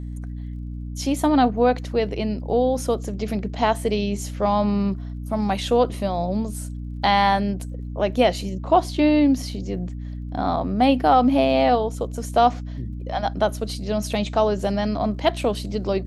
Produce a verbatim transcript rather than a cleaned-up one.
she's someone I've worked with in all sorts of different capacities from from my short films. And like, yeah, she did costumes, she did um, makeup, hair, all sorts of stuff. And that's what she did on Strange Colors. And then on Petrol, she did like